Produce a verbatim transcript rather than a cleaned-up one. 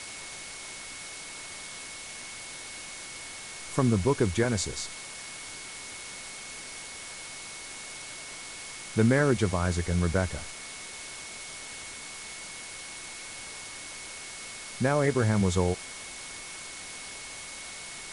From the Book of Genesis. The marriage of Isaac and Rebekah. Now Abraham was old.